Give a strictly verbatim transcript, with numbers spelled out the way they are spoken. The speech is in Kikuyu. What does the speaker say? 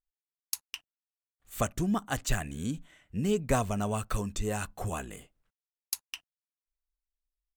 Fatuma Achani nĩ ngavana wa kaunti ya Kwale.